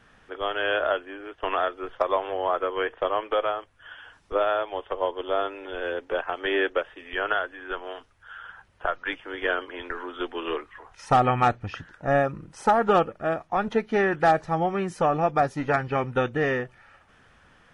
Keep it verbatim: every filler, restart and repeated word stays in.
نگان عزیزتون عرض سلام و ادب و احترام دارم و متقابلا به همه بسیجیان عزیزمون تبریک میگم این روز بزرگ رو. سلامت باشید. سردار، آنچه که در تمام این سالها بسیج انجام داده